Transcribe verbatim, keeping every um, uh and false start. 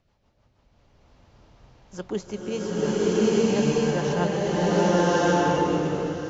запусти песню шаг за шагом